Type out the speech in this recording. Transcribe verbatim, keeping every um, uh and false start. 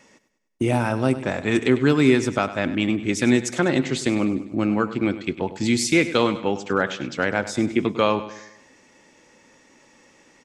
Yeah, I like that. It, it really is about that meaning piece. And it's kind of interesting when, when working with people, because you see it go in both directions, right? I've seen people go,